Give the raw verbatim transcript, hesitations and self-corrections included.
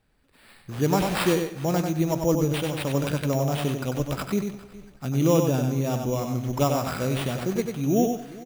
זה משהו שבוא נגיד אם הפועל באר שבע עכשיו הולכת לעונה של קרבות תחתית, אני לא יודע מי המבוגר האחראי שיעשה את זה, כי הוא